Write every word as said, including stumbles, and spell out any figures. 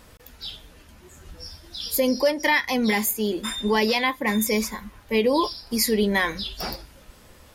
Se encuentra en Brasil, Guayana Francesa, Perú y Surinam.